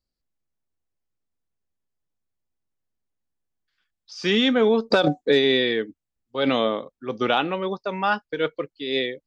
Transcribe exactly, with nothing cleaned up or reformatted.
Sí, me gustan. Eh, bueno, los duraznos me gustan más, pero es porque